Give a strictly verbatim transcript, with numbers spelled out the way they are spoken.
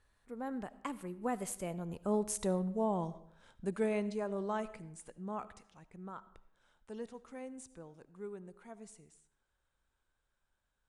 Remember every weather stain on the old stone wall, the grey and yellow lichens that marked it like a map, the little crane spill that grew in the crevices.